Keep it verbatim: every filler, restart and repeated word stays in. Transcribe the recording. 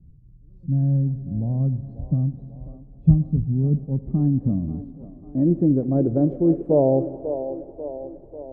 snags, logs, stumps, chunks of wood, or pine cones, anything that might eventually fall